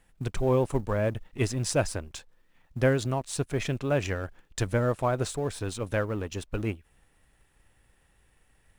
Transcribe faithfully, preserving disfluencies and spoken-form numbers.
The toil for bread is incessant. There is not sufficient leisure to verify the sources of their religious belief.